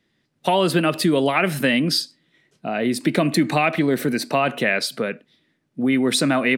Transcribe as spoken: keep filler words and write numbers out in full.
Paul has been up to a lot of things. Uh, he's become too popular for this podcast, but we were somehow able